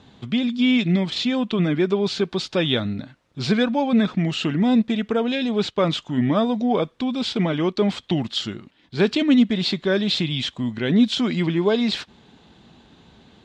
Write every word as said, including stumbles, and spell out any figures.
В Бельгии Новсеуту наведывался постоянно. Завербованных мусульман переправляли в испанскую Малагу, оттуда самолетом в Турцию. Затем они пересекали сирийскую границу и вливались в